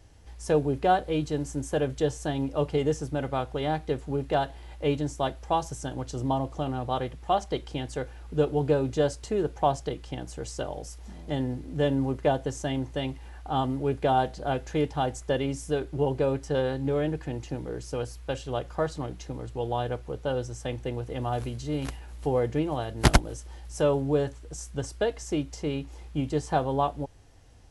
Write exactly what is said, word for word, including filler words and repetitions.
So we've got agents, instead of just saying, okay, this is metabolically active, we've got agents like Prostacent, which is a monoclonal antibody to prostate cancer, that will go just to the prostate cancer cells. Mm-hmm. And then we've got the same thing. Um, we've got uh, triotide studies that will go to neuroendocrine tumors, so especially like carcinoid tumors will light up with those. The same thing with M I B G for adrenal adenomas. So with the SPECT C T, you just have a lot more